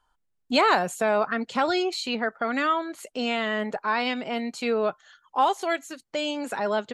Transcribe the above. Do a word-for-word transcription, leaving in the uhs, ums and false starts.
Yeah, so I'm Kelly, she, her pronouns, and I am into all sorts of things. I love to